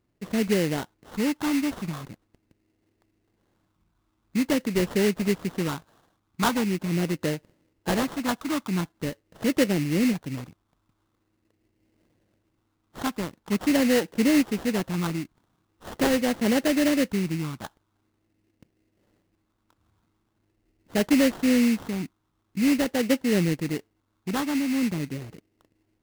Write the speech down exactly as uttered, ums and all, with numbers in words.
作業は壮観ですである。無敵で生じる獅子は、窓に止まると、ガラスが黒くなって外が見えなくなる。さて、こちらも黒い獅子がたまり、視界が妨げられているようだ。先の衆院選、新潟月をめぐる裏金問題である。